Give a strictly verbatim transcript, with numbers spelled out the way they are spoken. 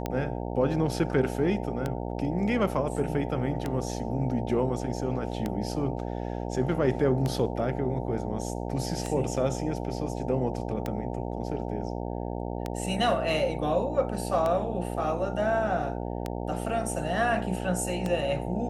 né? Pode não ser perfeito, né? Porque ninguém vai falar perfeitamente um segundo idioma sem ser o nativo. Isso sempre vai ter algum sotaque, alguma coisa. Mas tu se esforçar, assim, as pessoas te dão outro tratamento, com certeza. Sim, não, é igual o pessoal fala da, da França, né? Ah, que em francês é, é ru,